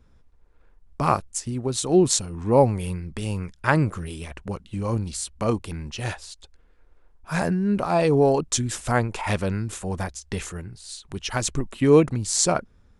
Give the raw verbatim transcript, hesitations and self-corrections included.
But he was also wrong in being angry at what you only spoke in jest, and I ought to thank heaven for that difference, which has procured me such